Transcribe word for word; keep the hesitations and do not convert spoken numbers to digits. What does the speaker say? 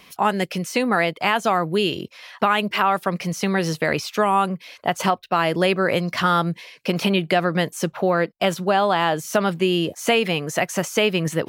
on the consumer, as are we. Buying power from consumers is very strong. That's helped by labor income, continued government support, as well as some of the savings, excess savings that